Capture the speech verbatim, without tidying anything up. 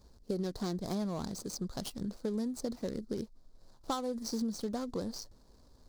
He had no time to analyze this impression, for Lynn said hurriedly, "Father, this is Mister Douglas."